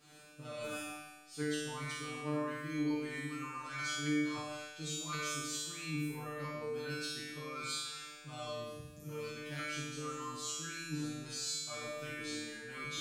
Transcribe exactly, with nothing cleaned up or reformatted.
uh, six points, but I want to review what we went over last week. I'll just watch the screen for a couple of minutes because um, uh, the captions aren't on the screen, and this I don't think is in your notes.